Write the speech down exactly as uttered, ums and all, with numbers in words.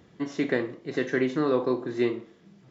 Jingisukan IS A Traditional Local Cuisine